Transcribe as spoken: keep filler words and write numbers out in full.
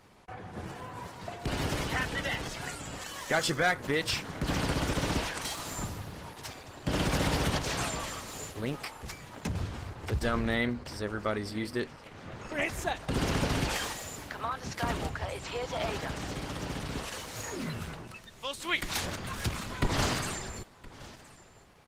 Got your back, bitch. Link. The dumb name, because everybody's used it. Great set. Commander Skywalker is here to aid us. Full sweep.